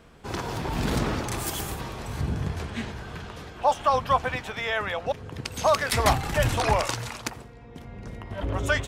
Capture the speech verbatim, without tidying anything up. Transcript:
Hostile dropping into the area. Targets are up. Get to work. Proceed.